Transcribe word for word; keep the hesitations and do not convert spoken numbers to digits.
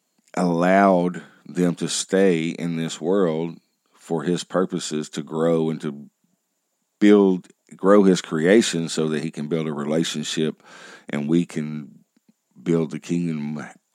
allowed them to stay in this world for his purposes, to grow and to build, grow his creation so that he can build a relationship and we can build the kingdom